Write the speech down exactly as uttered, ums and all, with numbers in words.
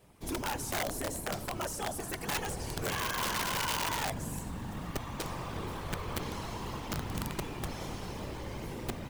To my soul system, from my soul system, Gladys Rex!